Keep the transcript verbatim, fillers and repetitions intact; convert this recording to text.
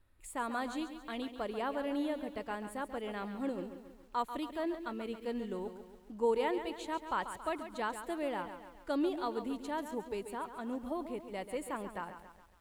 सामाजिक आणि पर्यावरणीय घटकांचा परिणाम म्हणून आफ्रिकन अमेरिकन लोक गोऱ्यांपेक्षा पाचपट जास्त वेळा कमी अवधीच्या झोपेचा अनुभव घेतल्याचे सांगतात.